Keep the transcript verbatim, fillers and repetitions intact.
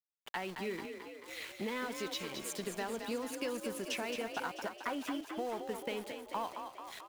Hey you, now's your chance to develop your skills as a trader for up to eighty-four percent off.